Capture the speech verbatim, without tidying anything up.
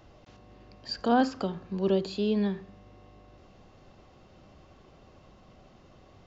сказка буратино